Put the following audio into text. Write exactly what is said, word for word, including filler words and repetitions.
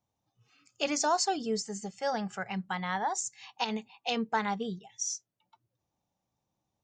It is also used as the filling for empanadas and empanadillas.